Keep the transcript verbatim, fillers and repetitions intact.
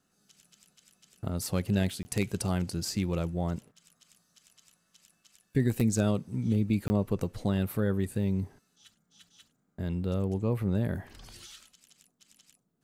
uh, so I can actually take the time to see what I want. Figure things out, maybe come up with a plan for everything, and uh, we'll go from there.